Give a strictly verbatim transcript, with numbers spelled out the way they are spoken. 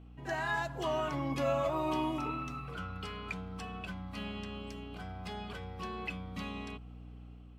That one go.